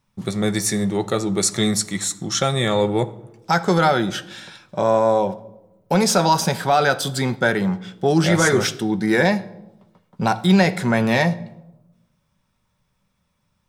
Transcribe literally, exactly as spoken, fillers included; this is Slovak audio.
Bez medicíny dôkazu, bez klinických skúšaní, alebo? Ako vravíš? Uh, oni sa vlastne chvália cudzím perím. Používajú Jasne. štúdie na iné kmene